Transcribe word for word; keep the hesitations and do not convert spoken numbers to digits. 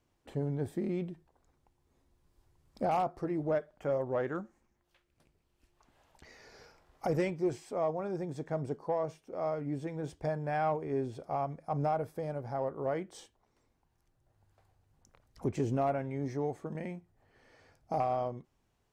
Tune the feed. Ah, pretty wet uh, writer. I think this, uh, one of the things that comes across uh, using this pen now is um, I'm not a fan of how it writes, which is not unusual for me. Um,